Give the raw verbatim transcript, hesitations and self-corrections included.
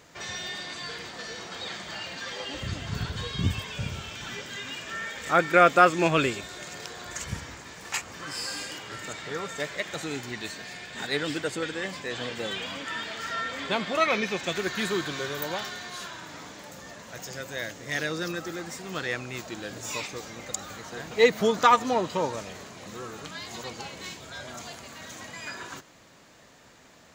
আগ্রা তাজমহলে একটা ছবি ভিডিওছে আর এরকম দুটা ছবি দে তেসঙ্গে দেব জান পুরোটা নিছস না তুই কি ছবি তুললে রে বাবা আচ্ছা সাথে হেরেও যেমনে তুলে দিছি তোমার এমনি তুলে দিছি দর্শক মত দেখেছে এই ফুল তাজমহল সহকারে